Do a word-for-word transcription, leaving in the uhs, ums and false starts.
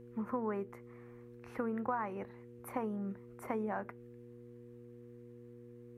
Lwyd, llwyn gwair, teim, taeog.